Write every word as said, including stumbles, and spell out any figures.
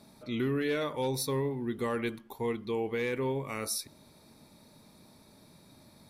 Luria also regarded Cordovero as